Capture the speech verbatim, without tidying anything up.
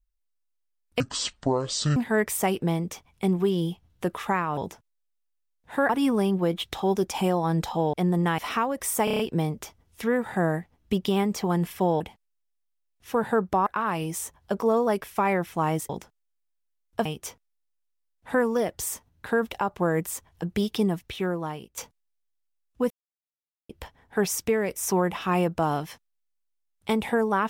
expressing her excitement, and we, the crowd. Her body language told a tale untold in the night, how excitement, through her, began to unfold. For her bought eyes, aglow like fireflies of light. Her lips, curved upwards, a beacon of pure light. With her spirit soared high above, and her laughter